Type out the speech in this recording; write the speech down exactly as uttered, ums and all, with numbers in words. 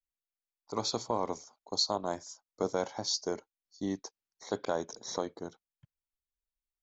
Dros y ffordd, gwasanaeth, byddai'r rhestr, hyd, llygaid, Lloegr.